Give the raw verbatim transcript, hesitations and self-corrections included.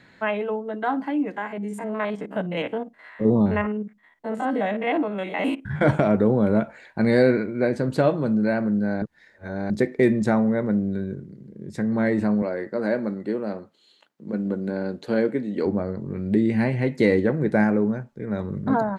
may luôn, lên đó thấy người ta hay đi săn mây chụp hình đẹp lắm. Đúng rồi. năm năm sáu giờ em ráng mọi người dậy. Đúng rồi đó, anh nghĩ ra sớm sớm mình ra mình à, à, check in xong cái mình săn mây xong rồi có thể mình kiểu là mình mình à, thuê cái dịch vụ mà mình đi hái hái chè giống người ta luôn á, tức là mình nó